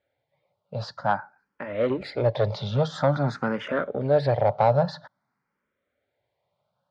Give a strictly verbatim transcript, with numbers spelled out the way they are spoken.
És clar, a ells la transició sols els va deixar unes arrapades